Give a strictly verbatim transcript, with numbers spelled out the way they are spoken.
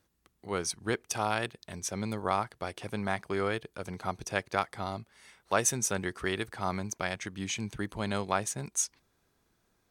was Riptide and Summon the Rock by Kevin MacLeod of Incompetech dot com, licensed under Creative Commons by Attribution three point oh license.